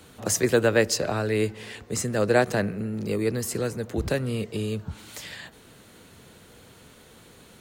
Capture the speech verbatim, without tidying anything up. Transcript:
Pa sve izgleda već, ali mislim da od rata je u jednoj silaznoj putanji i